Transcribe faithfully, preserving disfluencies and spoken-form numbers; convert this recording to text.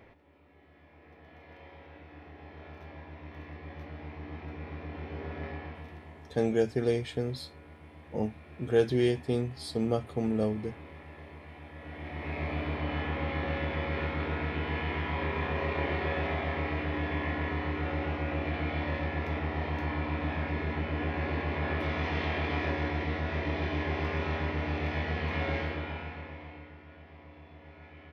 Congratulations on graduating summa cum laude.